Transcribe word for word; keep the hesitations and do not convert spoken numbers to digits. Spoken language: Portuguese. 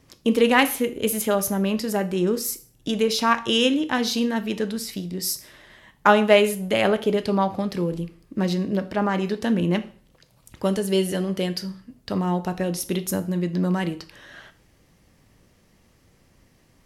Entregar esse, esses relacionamentos a Deus e deixar Ele agir na vida dos filhos, ao invés dela querer tomar o controle. Imagina, para marido também, né? Quantas vezes eu não tento tomar o papel do Espírito Santo na vida do meu marido?